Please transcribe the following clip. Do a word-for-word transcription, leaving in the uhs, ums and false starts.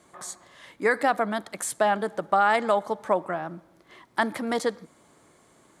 Your government expanded the Buy Local program and committed